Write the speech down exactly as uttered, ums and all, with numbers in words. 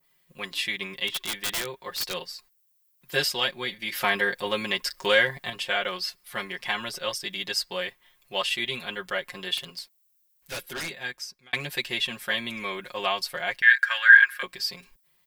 when shooting H D video or stills. This lightweight viewfinder eliminates glare and shadows from your camera's L C D display while shooting under bright conditions. The three X magnification framing mode allows for accurate color and focusing.